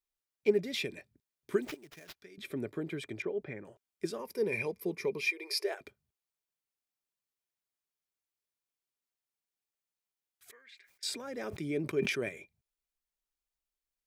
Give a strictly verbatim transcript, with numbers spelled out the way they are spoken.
In addition, printing a test page from the printer's control panel is often a helpful troubleshooting step. First, slide out the input tray.